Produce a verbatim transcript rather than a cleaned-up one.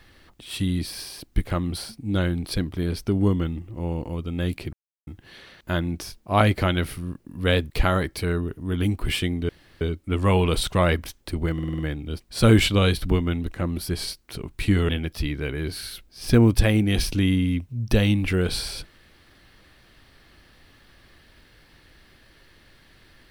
she becomes known simply as the woman or, or the naked woman. And I kind of read character relinquishing the, the, the role ascribed to women. The socialized woman becomes this sort of pure entity that is simultaneously dangerous